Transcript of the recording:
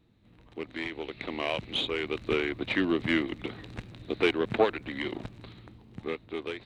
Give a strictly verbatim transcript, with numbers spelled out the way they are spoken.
would be able to come out and say that they that you reviewed, that they'd reported to you, that uh, they